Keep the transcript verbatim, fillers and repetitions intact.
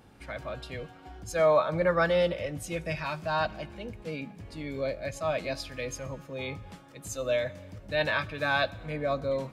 tripod too. So I'm gonna run in and see if they have that. I think they do. I, I saw it yesterday, so hopefully it's still there. Then after that, maybe I'll go